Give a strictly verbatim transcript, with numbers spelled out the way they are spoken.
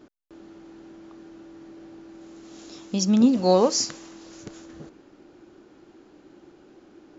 изменить голос